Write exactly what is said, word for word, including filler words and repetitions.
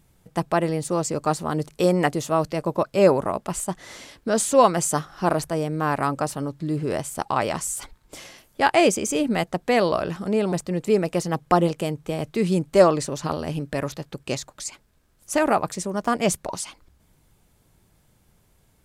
että padelin suosio kasvaa nyt ennätysvauhtia koko Euroopassa. Myös Suomessa harrastajien määrä on kasvanut lyhyessä ajassa. Ja ei siis ihme, että pelloille on ilmestynyt viime kesänä padelkenttiä ja tyhjiin teollisuushalleihin perustettu keskuksia. Seuraavaksi suunnataan Espooseen.